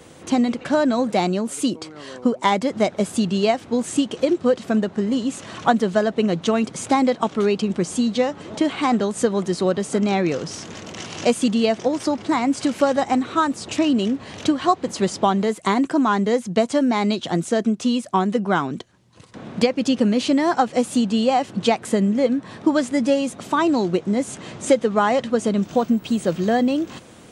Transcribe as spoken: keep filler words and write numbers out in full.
Lieutenant Colonel Daniel Seat, who added that S C D F will seek input from the police on developing a joint standard operating procedure to handle civil disorder scenarios. S C D F also plans to further enhance training to help its responders and commanders better manage uncertainties on the ground. Deputy Commissioner of S C D F, Jackson Lim, who was the day's final witness, said the riot was an important piece of learning